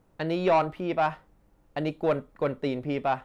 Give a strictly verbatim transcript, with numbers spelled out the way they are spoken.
อันนี้ย้อนพี่ปะอันนี้กวนกวนตีนพี่ปะ